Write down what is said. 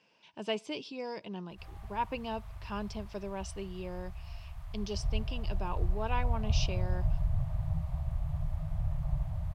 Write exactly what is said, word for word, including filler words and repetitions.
As I sit here and I'm like wrapping up content for the rest of the year and just thinking about what I want to share,